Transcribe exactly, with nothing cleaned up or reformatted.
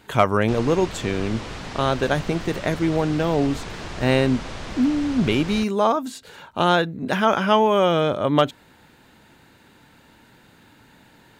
covering a little tune uh, that I think that everyone knows and maybe loves. Uh, how how uh, much?